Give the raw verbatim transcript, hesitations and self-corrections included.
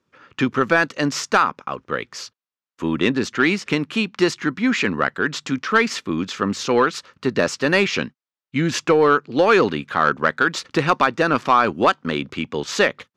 To prevent and stop outbreaks, food industries can keep distribution records to trace foods from source to destination. Use store loyalty card records to help identify what made people sick.